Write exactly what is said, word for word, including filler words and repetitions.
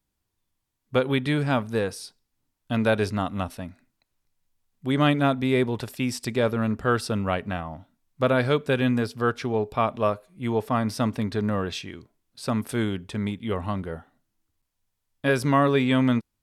But we do have this, and that is not nothing. We might not be able to feast together in person right now, but I hope that in this virtual potluck you will find something to nourish you, some food to meet your hunger. As Marley Yeoman